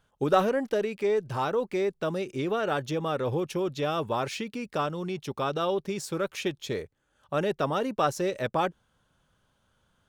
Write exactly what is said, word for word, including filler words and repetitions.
ઉદાહરણ તરીકે, ધારો કે તમે એવા રાજ્યમાં રહો છો જ્યાં વાર્ષિકી કાનૂની ચુકાદાઓથી સુરક્ષિત છે અને તમારી પાસે એપાર્ટ